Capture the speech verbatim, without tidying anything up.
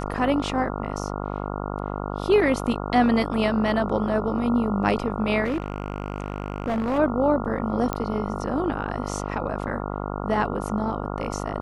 cutting sharpness. Here is the eminently amenable nobleman you might have married. When Lord Warburton lifted his own eyes, however, that was not what they said.